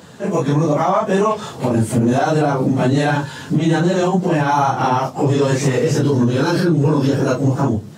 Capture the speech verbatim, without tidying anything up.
Porque uno tocaba, pero por enfermedad de la compañera Miriam de León, pues ha, ha cogido ese, ese turno. Miguel Ángel, buenos días, ¿qué tal? ¿Cómo estamos?